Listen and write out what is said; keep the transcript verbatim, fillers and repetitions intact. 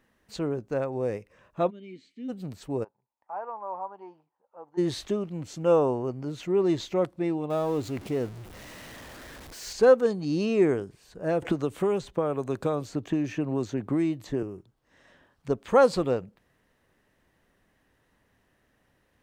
answer it that way. How many students would? I don't know how many of these students know, and this really struck me when I was a kid. Seven years after the first part of the Constitution was agreed to, the president